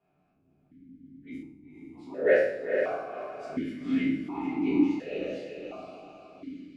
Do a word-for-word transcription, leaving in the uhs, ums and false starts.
Rest, rest,